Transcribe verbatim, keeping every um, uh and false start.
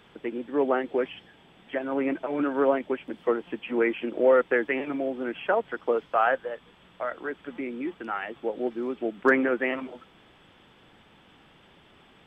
that they need to relinquish, generally an owner relinquishment sort of situation, or if there's animals in a shelter close by that are at risk of being euthanized, what we'll do is we'll bring those animals